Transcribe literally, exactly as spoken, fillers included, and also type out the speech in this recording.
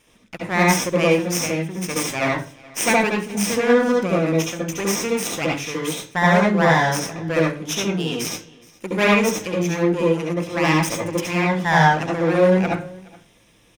Across the bay from San Francisco, suffered considerable damage from twisted structures, falling walls, and broken chimneys, the greatest injury being in the collapse of the town hall of the ruin of